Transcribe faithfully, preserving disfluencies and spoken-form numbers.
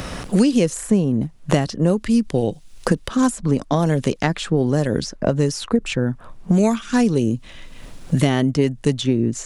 We have seen that no people could possibly honor the actual letters of this scripture more highly than did the Jews.